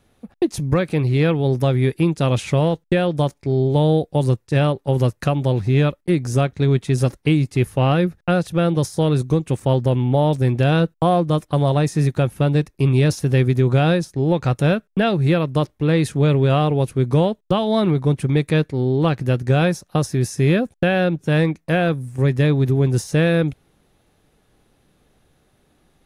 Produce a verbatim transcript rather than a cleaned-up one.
It's breaking here. Will W enter a short tail that low or the tail of that candle here exactly, which is at eighty-five. Hatchman, the soul is going to fall down more than that. All that analysis you can find it in yesterday video, guys. Look at it. Now here at that place where we are, what we got, that one we're going to make it like that, guys, as you see it. Same thing every day, we're doing the same.